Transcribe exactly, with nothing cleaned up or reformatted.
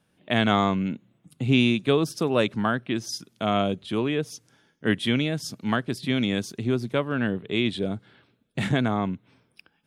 and um, he goes to like Marcus uh, Julius or Junius, Marcus Junius. He was a governor of Asia, and um,